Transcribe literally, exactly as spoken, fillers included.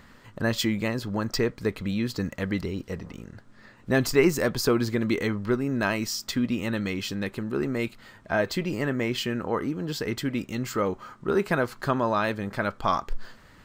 and I show you guys one tip that can be used in everyday editing. Now today's episode is going to be a really nice two D animation that can really make uh, two D animation or even just a two D intro really kind of come alive and kind of pop.